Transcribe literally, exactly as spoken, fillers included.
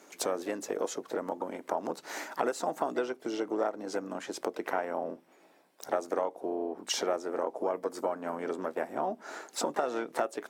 coraz więcej osób, które mogą jej pomóc, ale są founderzy, którzy regularnie ze mną się spotykają raz w roku, trzy razy w roku, albo dzwonią i rozmawiają. Są tacy, tacy